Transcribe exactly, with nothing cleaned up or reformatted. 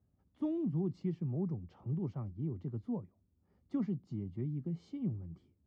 宗族其实某种程度上也有这个作用，就是解决一个信用问题。